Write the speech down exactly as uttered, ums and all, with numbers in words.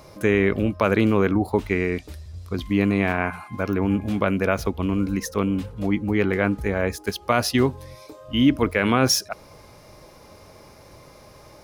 de un padrino de lujo que pues viene a darle un, un banderazo con un listón muy, muy elegante a este espacio, y porque además